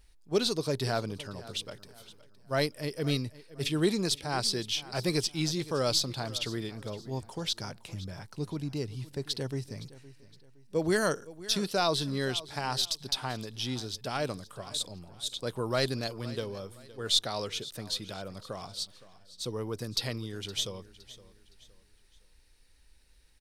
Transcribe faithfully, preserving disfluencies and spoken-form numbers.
what does it look like to have an internal perspective? Right? I, I mean, if you're reading this passage, I think it's easy for us sometimes to read it and go, well, of course God came back. Look what he did. He fixed everything. But we're two thousand years past the time that Jesus died on the cross almost. Like we're right in that window of where scholarship thinks he died on the cross. So we're within ten years or so of